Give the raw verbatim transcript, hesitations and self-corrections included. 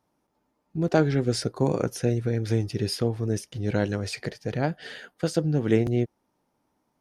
Мы также высоко оцениваем заинтересованность Генерального секретаря в возобновлении переговоров.